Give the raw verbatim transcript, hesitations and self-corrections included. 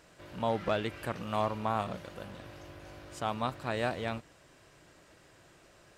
mau balik ke normal katanya. Sama kayak yang